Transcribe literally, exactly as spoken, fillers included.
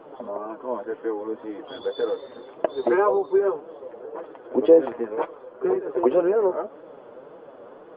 Ah, ¿cómo hacer boludo si me Espera vos, cuidado. ¿Escuchás? ¿Escuchás bien o no?